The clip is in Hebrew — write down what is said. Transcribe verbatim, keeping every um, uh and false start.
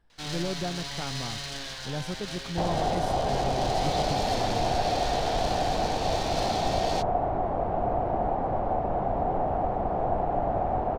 ולא דנה כמה, ולעשות את זה כמו אספר.